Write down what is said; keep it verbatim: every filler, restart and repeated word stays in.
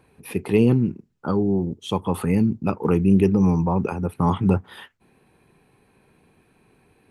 فكريا او ثقافيا لا قريبين جدا من بعض، اهدافنا واحده.